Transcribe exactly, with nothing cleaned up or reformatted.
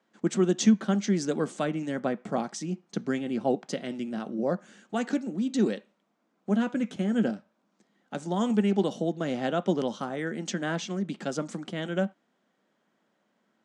which were the two countries that were fighting there by proxy to bring any hope to ending that war. Why couldn't we do it? What happened to Canada? I've long been able to hold my head up a little higher internationally because I'm from Canada.